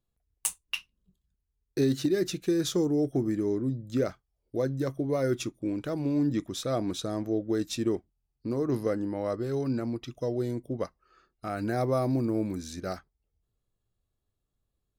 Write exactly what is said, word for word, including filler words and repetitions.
Ekiro ekikeesa olwokubiri olujja wajja kubaayo kikunta mungi ku ssaawa musanvu ogw'ekiro n'oluvannyuma wabeewo nnamutikwa w'enkuba anaabaamu n'omuzira.